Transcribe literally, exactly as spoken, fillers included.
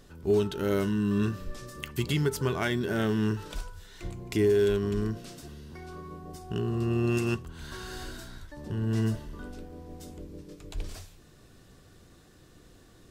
Und ähm, wir geben jetzt mal ein ähm, ge, ähm, ähm,